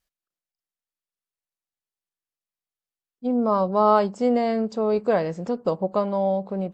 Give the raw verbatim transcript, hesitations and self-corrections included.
今はいちねんちょいくらいですね。ちょっと他の国